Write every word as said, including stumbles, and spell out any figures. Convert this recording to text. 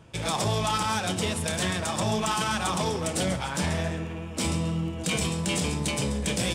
A whole lot of kissing and a whole lot of holding her hand.